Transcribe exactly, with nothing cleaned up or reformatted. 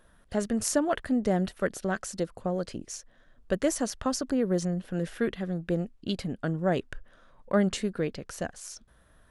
It has been somewhat condemned for its laxative qualities, but this has possibly arisen from the fruit having been eaten unripe, or in too great excess.